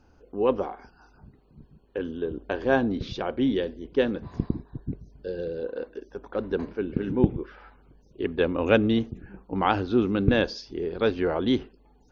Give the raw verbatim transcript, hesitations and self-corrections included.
وضع الأغاني الشعبية اللي كانت تتقدم في الموقف، يبدأ مغني ومعه زوز من الناس يرجعوا عليه